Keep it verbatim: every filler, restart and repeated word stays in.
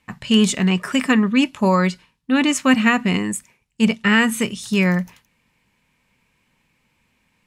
a page and I click on report, notice what happens. It adds it here.